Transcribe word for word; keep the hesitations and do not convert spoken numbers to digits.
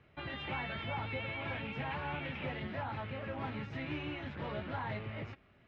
It's five o'clock, everyone in town is getting dark. Everyone you see is full of life. It's